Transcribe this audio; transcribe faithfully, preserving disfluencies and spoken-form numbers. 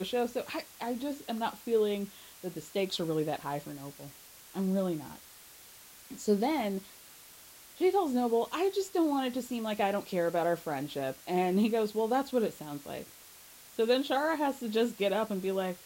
show. So I, I just am not feeling that the stakes are really that high for Noble. I'm really not. So then she tells Noble, I just don't want it to seem like I don't care about our friendship. And he goes, well, that's what it sounds like. So then Shara has to just get up and be like,